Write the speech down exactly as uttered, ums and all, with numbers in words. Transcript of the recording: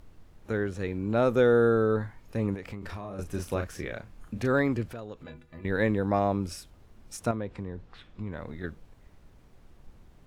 there's another thing that can cause dyslexia. During development, and you're in your mom's stomach and you're, you know, you're